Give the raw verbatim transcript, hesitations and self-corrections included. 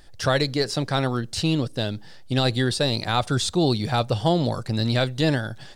Try to get some kind of routine with them. You know, like you were saying, after school, you have the homework and then you have dinner.